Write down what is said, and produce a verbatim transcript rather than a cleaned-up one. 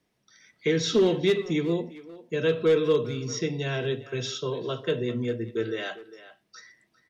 E il suo obiettivo era quello di insegnare presso l'Accademia di Belle Arti.